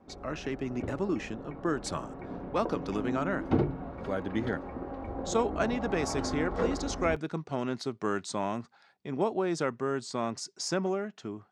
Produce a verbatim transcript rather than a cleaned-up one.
are shaping the evolution of birdsong. Welcome to Living on Earth. Glad to be here. So I need the basics here. Please describe the components of birdsong. In what ways are birdsongs similar to